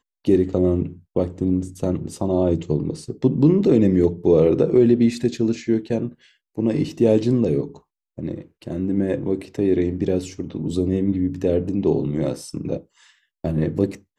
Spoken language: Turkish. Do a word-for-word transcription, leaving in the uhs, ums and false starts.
Geri kalan vaktinin sen, sana ait olması. Bu, bunun da önemi yok bu arada. Öyle bir işte çalışıyorken buna ihtiyacın da yok. Hani kendime vakit ayırayım, biraz şurada uzanayım gibi bir derdin de olmuyor aslında. Hani vakit